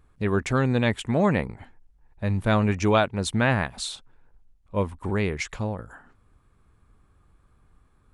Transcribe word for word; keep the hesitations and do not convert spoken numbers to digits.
They returned the next morning and found a gelatinous mass of grayish color.